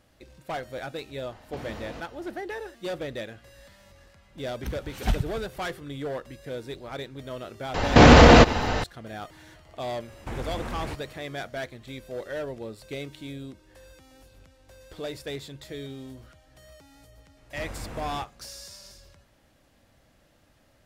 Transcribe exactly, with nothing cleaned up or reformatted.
Fire, I think yeah, for Vendetta. Not was it Vendetta? Yeah, Vendetta. Yeah, because because it wasn't Fight from New York because it I didn't we know nothing about that. It was coming out. Um, because all the consoles that came out back in G four era was GameCube, PlayStation two, Xbox,